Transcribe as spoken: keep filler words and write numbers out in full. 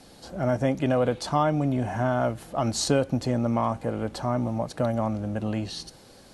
And I think, you know, at a time when you have uncertainty in the market, at a time when what's going on in the Middle East